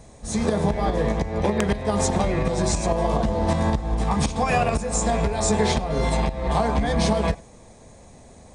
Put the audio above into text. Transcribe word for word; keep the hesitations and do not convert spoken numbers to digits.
Zieht er vorbei und mir wird ganz kalt, das ist Zauberei. Am Steuer, da sitzt der blasse Gestalt, halb Mensch, halb